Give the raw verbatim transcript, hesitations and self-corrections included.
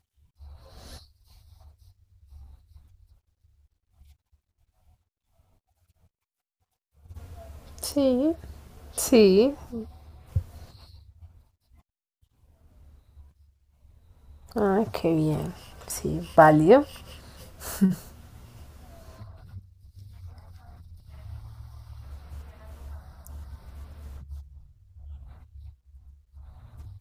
Sí, sí, ah, qué bien, sí, válido.